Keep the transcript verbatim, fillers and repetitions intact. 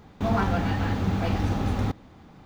เมื่อวานวันนั้นไปกันสอง